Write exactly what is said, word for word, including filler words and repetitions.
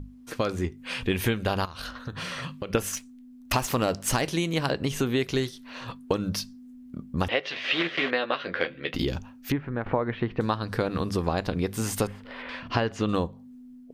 quasi den Film danach. Und das passt von der Zeitlinie halt nicht so wirklich und man hätte viel, viel mehr machen können mit ihr. Viel, viel mehr Vorgeschichte machen können und so weiter. Und jetzt ist es das halt so eine